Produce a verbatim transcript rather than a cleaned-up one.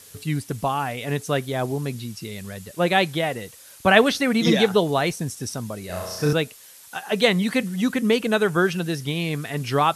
refuse to buy, and it's like, yeah, we'll make G T A and Red Dead. Like, I get it, but I wish they would even yeah. give the license to somebody else, because like again, you could you could make another version of this game and drop